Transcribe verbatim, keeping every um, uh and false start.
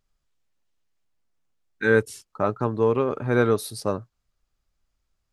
Evet kankam doğru. Helal olsun sana.